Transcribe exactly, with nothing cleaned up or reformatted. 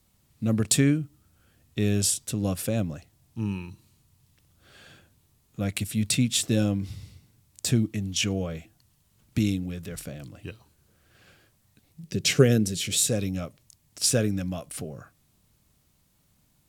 Number two is to love family. Mm. Like if you teach them to enjoy being with their family, yeah. the trends that you're setting up, setting them up for